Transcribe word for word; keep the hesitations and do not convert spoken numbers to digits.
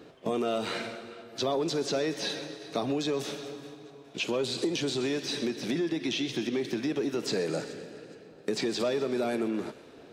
Und äh, es war unsere Zeit, Gachmusjow, ich war inspiriert mit wilden Geschichten, die möchte ich lieber erzählen. Jetzt geht es weiter mit einem